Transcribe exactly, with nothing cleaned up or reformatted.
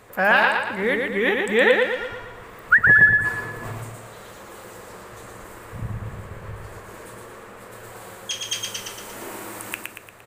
Ah, good, good, good.